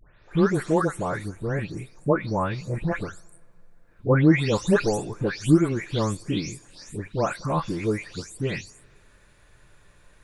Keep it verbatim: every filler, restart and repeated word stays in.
Further fortified with brandy, white wine, and pepper. One regional tipple with its brutally strong tea, with black coffee laced with gin.